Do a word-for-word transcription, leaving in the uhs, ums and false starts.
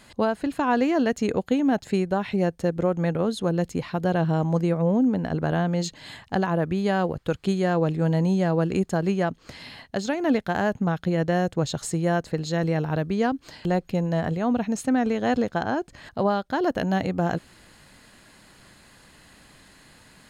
وفي الفعالية التي أقيمت في ضاحية برود ميدوز والتي حضرها مذيعون من البرامج العربية والتركية واليونانية والإيطالية، أجرينا لقاءات مع قيادات وشخصيات في الجالية العربية، لكن اليوم رح نستمع لغير لقاءات. وقالت النائبة